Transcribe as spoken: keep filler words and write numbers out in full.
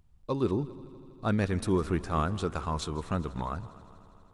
A little. I met him two or three times at the house of a friend of mine.